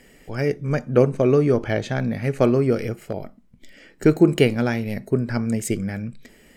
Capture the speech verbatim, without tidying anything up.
ให้ไม่ don't follow your passion เนี่ยให้ follow your effort คือคุณเก่งอะไรเนี่ยคุณทำในสิ่งนั้น